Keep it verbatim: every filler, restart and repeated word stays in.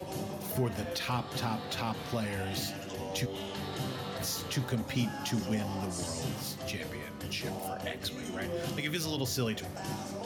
for the top, top, top players to to compete to win the world's championship for X-Wing, right? Like, it feels a little silly to